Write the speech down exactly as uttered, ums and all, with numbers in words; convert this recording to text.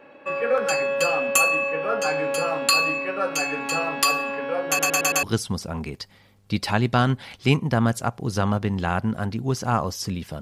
Terrorismus angeht. Die Taliban lehnten damals ab, Osama bin Laden an die U S A auszuliefern.